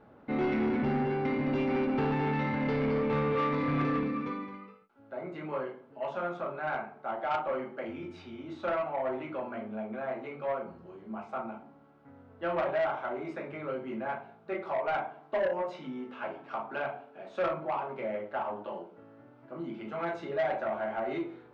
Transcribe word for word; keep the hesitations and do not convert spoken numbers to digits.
弟兄姊妹，我相信咧，大家對彼此相愛呢個命令咧，應該唔會陌生啦。因為咧喺聖經裏邊咧，的確咧多次提及咧誒相關嘅教導。咁而其中一次咧就係喺